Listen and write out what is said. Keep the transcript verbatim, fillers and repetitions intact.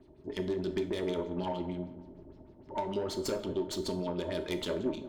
And then the big daddy of them all, you are more susceptible to someone that has H I V.